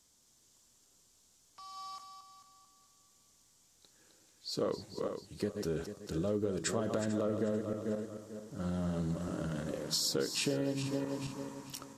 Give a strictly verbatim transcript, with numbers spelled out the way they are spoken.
So uh, you get the, the logo, the Triband logo, um, uh, search in,